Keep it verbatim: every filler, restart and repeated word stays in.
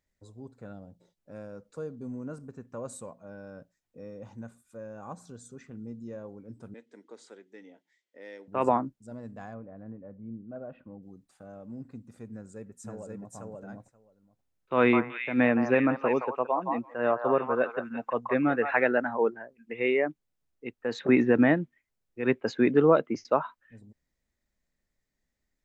مظبوط كلامك. آه، طيب بمناسبة التوسع، آه، آه، احنا في عصر السوشيال ميديا والإنترنت مكسر الدنيا. آه، طبعا. وزمن الدعاية والإعلان القديم ما بقاش موجود، فممكن تفيدنا ازاي بتسوق للمطعم بتاعك؟ طيب تمام، زي ما انت قلت طبعا انت يعتبر بدأت المقدمة للحاجة اللي انا هقولها، اللي هي التسويق زمان غير التسويق دلوقتي، صح؟ مظبوط.